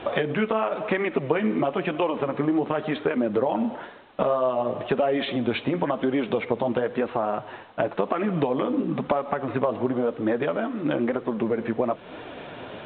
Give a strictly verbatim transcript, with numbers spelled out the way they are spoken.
E dyta, kemi të bëjmë me ato që dorën, se në fillim u tha që ishte me dron, që ta ishte një dështim, por natyrisht do shpëtonte pjesa këto, tani dolën, pak në sipas burimeve të mediave, ngretur du verifikuar